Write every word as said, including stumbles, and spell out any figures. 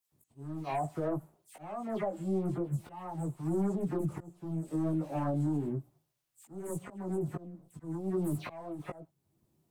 Me also. I don't know about you, but God has really been pushing in on me. Even as someone who's been believing and following Christ